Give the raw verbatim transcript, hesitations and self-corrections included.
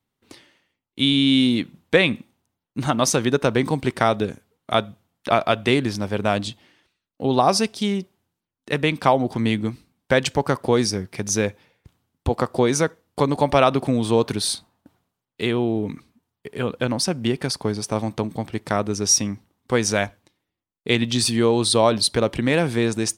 E, bem, a nossa vida tá bem complicada, a, a, a deles, na verdade. O Lazo é que é bem calmo comigo, pede pouca coisa, quer dizer, pouca coisa quando comparado com os outros. Eu, eu, eu não sabia que as coisas estavam tão complicadas assim. Pois é, ele desviou os olhos pela primeira vez da,